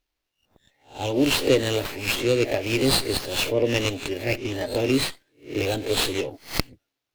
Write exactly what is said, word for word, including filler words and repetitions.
Alguns tenen la funció de cadires que es transformen en reclinatoris plegant el selló.